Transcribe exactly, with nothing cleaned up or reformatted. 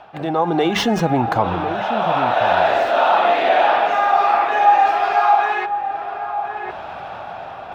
Denominations have in common.